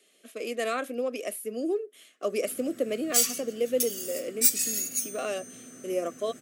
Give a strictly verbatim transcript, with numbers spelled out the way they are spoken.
فايه ده، انا اعرف ان هو بيقسموهم او بيقسموا التمارين على حسب الليفل اللي انت فيه. في بقى اليرقات